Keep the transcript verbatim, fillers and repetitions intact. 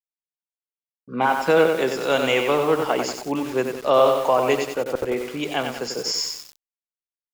Mather is a neighborhood high school with a college preparatory emphasis.